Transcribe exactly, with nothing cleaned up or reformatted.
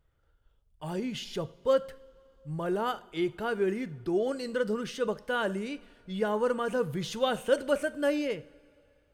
आईशपथ! मला एका वेळी दोन इंद्रधनुष्य बघता आली यावर माझा विश्वासच बसत नाहीये!